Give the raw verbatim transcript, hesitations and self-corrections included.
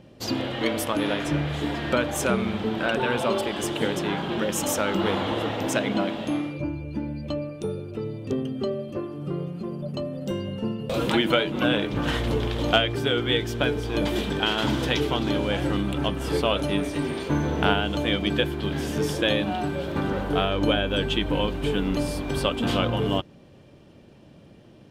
Even slightly later, but um, uh, there is obviously the security risk, so we're saying no. We vote no, because uh, it would be expensive and take funding away from other societies, and I think it would be difficult to sustain uh, where there are cheaper options such as like online.